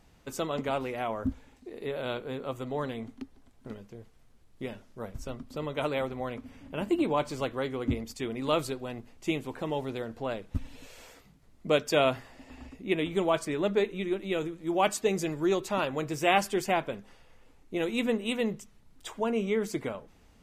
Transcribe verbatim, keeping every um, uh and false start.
at some ungodly hour uh, of the morning. Wait a minute there. Yeah, right. Some some ungodly hour of the morning. And I think he watches like regular games too, and he loves it when teams will come over there and play. But uh, you know, you can watch the Olympic. You you know, you watch things in real time when disasters happen. You know, even even twenty years ago,